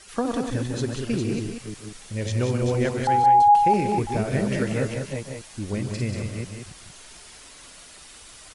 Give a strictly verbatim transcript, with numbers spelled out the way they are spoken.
In front of him was a cave, and there's no way ever to a cave without entering it. He went in.